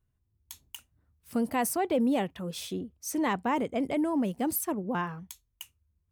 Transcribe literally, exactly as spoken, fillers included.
Funkaso da miyar taushe suna ba da ɗanɗano mai gamsarwa.